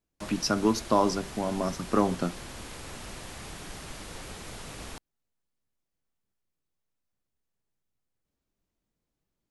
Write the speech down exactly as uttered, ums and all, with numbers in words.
Pizza gostosa com a massa pronta.